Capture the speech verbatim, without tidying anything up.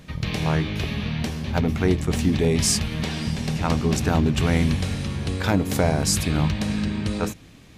I haven't played for a few days. It kind of goes down the drain kind of fast, you know. That's